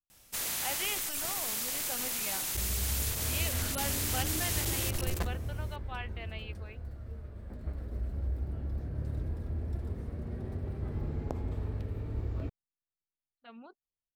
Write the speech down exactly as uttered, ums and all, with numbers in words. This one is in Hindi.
अरे सुनो, मुझे समझ गया। ये बर, बर्तन है ना, ये कोई बर्तनों का पार्ट है ना, ये कोई। समुद्र।